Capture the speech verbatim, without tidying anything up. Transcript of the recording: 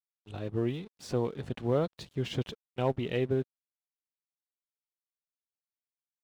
library. So if it worked, you should now be able